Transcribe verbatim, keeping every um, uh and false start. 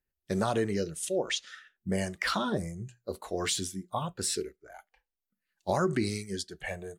and not any other force. Mankind, of course, is the opposite of that. Our being is dependent